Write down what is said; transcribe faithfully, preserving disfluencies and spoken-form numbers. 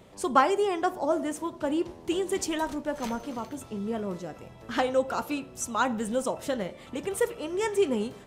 So by the end of all this वो करीब तीन से छह लाख रुपया कमा के वापस इंडिया लौट जाते हैं। आई नो काफी स्मार्ट बिजनेस ऑप्शन है, लेकिन सिर्फ इंडियंस ही नहीं